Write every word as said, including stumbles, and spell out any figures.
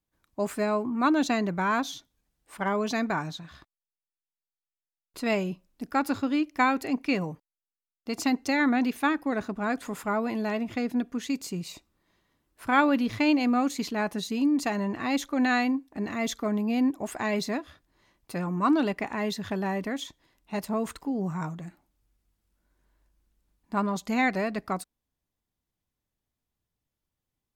Ofwel, mannen zijn de baas, vrouwen zijn bazig. twee. De categorie koud en kil. Dit zijn termen die vaak worden gebruikt voor vrouwen in leidinggevende posities. Vrouwen die geen emoties laten zien zijn een ijskonijn, een ijskoningin of ijzig, terwijl mannelijke ijzige leiders het hoofd koel houden. Dan als derde de categorie